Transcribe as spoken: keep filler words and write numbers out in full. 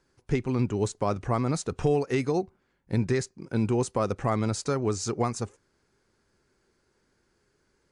people endorsed by the Prime Minister. Paul Eagle, endorsed by the Prime Minister, was once a